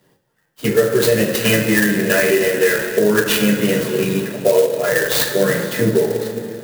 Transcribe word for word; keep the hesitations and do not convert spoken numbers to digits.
He represented Tampere United in their four Champions League qualifiers, scoring two goals.